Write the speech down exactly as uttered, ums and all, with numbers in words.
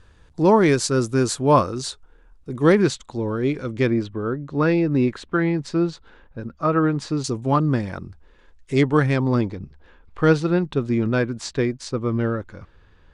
Gloria says this was, "The greatest glory of Gettysburg lay in the experiences and utterances of one man, Abraham Lincoln, President of the United States of America."